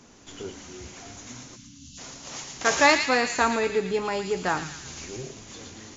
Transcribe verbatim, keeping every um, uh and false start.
Какая твоя самая любимая еда?